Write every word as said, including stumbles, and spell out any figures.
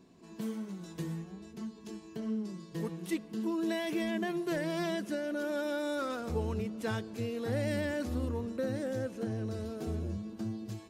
உச்சிக்குள்ள கிடந்த சனா போனி சாக்கில சுருண்ட சனா